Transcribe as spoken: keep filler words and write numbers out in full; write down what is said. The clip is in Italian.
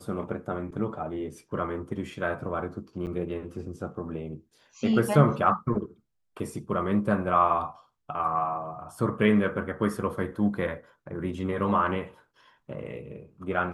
sono prettamente locali, sicuramente riuscirai a trovare tutti gli ingredienti senza problemi. E Sì, questo è un penso. piatto che sicuramente andrà a sorprendere perché poi se lo fai tu che hai origini romane, eh, diranno